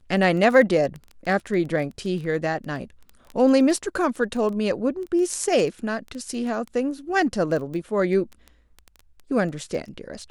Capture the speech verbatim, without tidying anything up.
And I never did, after he drank tea here that night. Only Mister Comfort told me it wouldn't be safe not to see how things went a little before you... You understand, dearest.